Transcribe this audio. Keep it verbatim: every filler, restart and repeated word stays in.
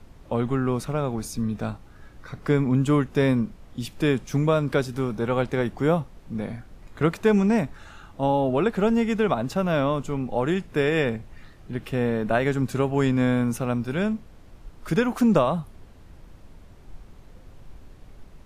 얼굴로 살아가고 있습니다. 가끔 운 좋을 땐 이십 대 중반까지도 내려갈 때가 있고요. 네, 그렇기 때문에 어, 원래 그런 얘기들 많잖아요. 좀 어릴 때 이렇게 나이가 좀 들어 보이는 사람들은 그대로 큰다.